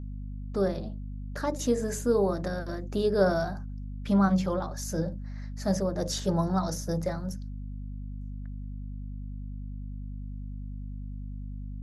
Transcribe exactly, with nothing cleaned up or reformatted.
对，他其实是我的第一个乒乓球老师，算是我的启蒙老师这样子。